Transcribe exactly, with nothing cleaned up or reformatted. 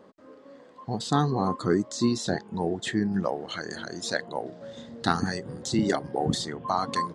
學生話佢知石澳村路係喺石澳，但係唔知有冇小巴經過